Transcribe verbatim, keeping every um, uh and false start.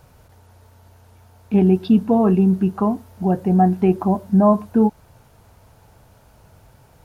El equipo olímpico guatemalteco no obtuvo